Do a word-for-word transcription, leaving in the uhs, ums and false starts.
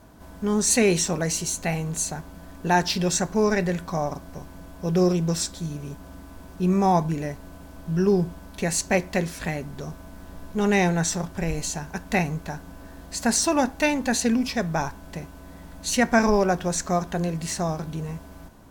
Non sei sola esistenza, l'acido sapore del corpo, odori boschivi. Immobile, blu, ti aspetta il freddo. Non è una sorpresa, attenta. Sta solo attenta se luce abbatte. Sia parola tua scorta nel disordine.